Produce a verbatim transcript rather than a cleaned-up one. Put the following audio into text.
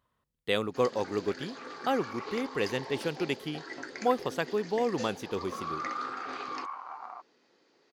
তেওঁলোকৰ অগ্ৰগতি আৰু গোটেই প্ৰেজেণ্টেশ্যনটো দেখি মই সঁচাকৈ বৰ ৰোমাঞ্চিত হৈছিলোঁ।